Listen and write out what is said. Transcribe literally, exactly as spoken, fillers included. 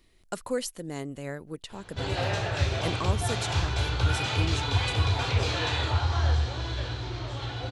Of course, the men there would talk about it, and all such talking was an injury to him.